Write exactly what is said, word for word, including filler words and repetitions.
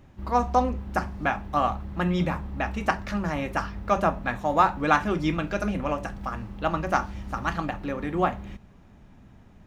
ก็ต้องจัดแบบเออมันมีแบบแบบที่จัดข้างในจ้ะก็จะหมายความว่าเวลาที่เรายิ้มมันก็จะไม่เห็นว่าเราจัดฟันแล้วมันก็จะสามารถทำแบบเร็วได้ด้วย